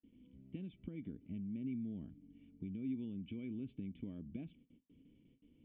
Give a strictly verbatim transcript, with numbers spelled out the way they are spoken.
Dennis Prager, and many more. We know you will enjoy listening to our best